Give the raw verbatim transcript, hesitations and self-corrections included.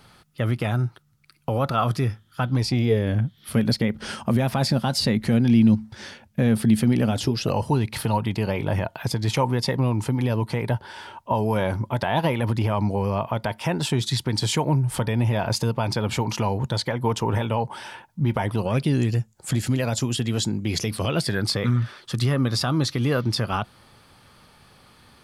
Jeg vil gerne overdrage det retmæssige øh, forældreskab. Og vi har faktisk en retssag kørende lige nu, øh, fordi Familieretshuset overhovedet ikke finder ud af de regler her. Altså det er sjovt, vi har talt med nogle familieadvokater, og, øh, og der er regler på de her områder, og der kan søges dispensation for denne her stedbarnsadoptionslov. Der skal gå to og et halvt år. Vi er bare ikke blevet rådgivet i det, fordi Familieretshuset, de var sådan, vi kan slet ikke forholde os til den sag. Mm. Så de har med det samme eskaleret den til ret.